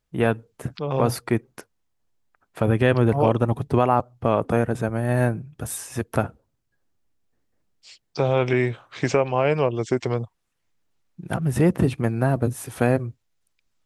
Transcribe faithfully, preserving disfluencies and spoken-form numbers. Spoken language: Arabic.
يد، اه. باسكت. فده جامد الحوار هو ده، انا كنت بلعب طايرة زمان بس سبتها. ده ليه؟ في سبب معين ولا زهقت منه؟ لا ما زهقتش منها بس فاهم،